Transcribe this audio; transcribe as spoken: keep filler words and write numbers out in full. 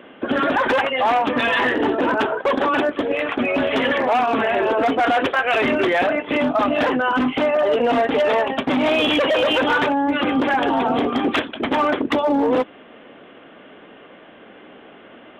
Oh, oh, rata-rata kayak gitu ya. Oh, ayo nomor tiga.